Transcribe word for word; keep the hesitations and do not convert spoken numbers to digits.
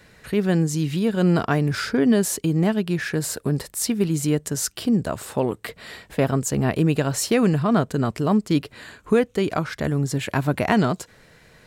Prävensivieren ein schönes, energisches und zivilisiertes Kindervolk. Während seiner Emigration hinter den Atlantik hat die Ausstellung sich aber geändert.